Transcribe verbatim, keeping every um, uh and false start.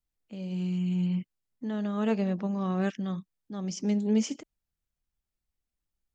Eh, no, no, ahora que me pongo a ver, no. No, me, hici- me, me hiciste